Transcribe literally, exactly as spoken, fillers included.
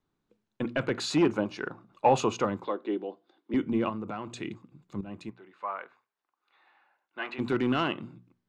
An epic sea adventure, also starring Clark Gable, Mutiny on the Bounty from nineteen thirty-five. nineteen thirty-nine,